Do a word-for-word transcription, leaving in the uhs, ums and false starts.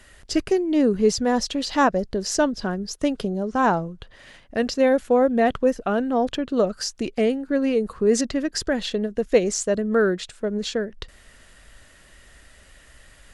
Chicken knew his master's habit of sometimes thinking aloud, and therefore met with unaltered looks the angrily inquisitive expression of the face that emerged from the shirt.